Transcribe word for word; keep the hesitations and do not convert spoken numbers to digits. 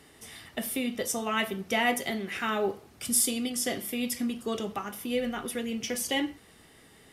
of food that's alive and dead, and how consuming certain foods can be good or bad for you, and that was really interesting.